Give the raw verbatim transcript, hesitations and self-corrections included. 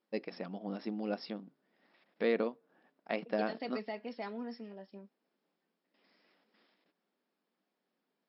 de que seamos una simulación. Pero ahí está... ¿Qué te hace no, pensar que seamos una simulación?